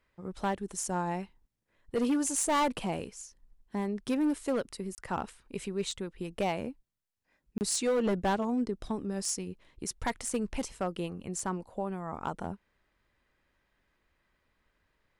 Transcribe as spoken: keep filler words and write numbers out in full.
replied with a sigh, that he was a sad case, and giving a fillip to his cuff, if he wished to appear gay, Monsieur le Baron de Pontmercy is practising pettifogging in some corner or other.